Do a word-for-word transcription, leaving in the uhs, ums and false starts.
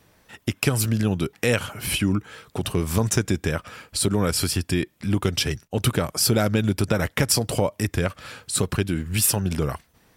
et quinze millions de Air Fuel contre vingt-sept Ether selon la société Look On Chain. En tout cas, cela amène le total à quatre cent trois Ether, soit près de huit cent mille dollars.